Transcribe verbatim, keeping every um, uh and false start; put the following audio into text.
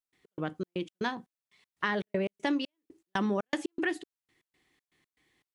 el vato no ha hecho nada. Al revés también, la morra siempre estuvo